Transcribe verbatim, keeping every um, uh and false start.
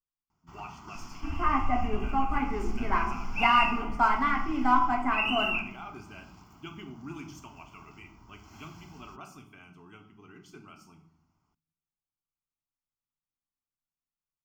ถ้าจะดื่มก็ค่อยดื่มทีหลังอย่าดื่มต่อหน้าพี่น้องประชาชน Young people really just don't watch W W E. Like young people that are wrestling fans or young people that are interested in wrestling.